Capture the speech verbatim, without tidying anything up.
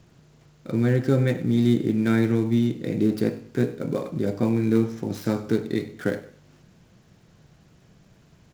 America met Miley in Nairobi and they chatted about their common love for Salted Egg Crab